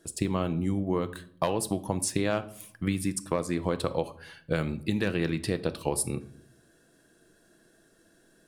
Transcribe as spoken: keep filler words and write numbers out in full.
das Thema New Work aus? Wo kommt es her? Wie sieht es quasi heute auch ähm, in der Realität da draußen